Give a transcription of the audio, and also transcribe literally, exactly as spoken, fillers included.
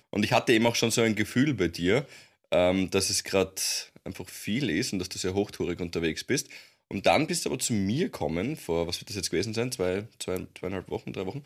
Und ich hatte eben auch schon so ein Gefühl bei dir, ähm, dass es gerade einfach viel ist und dass du sehr hochtourig unterwegs bist. Und dann bist du aber zu mir gekommen, vor, was wird das jetzt gewesen sein, zwei, zwei, zweieinhalb Wochen, drei Wochen.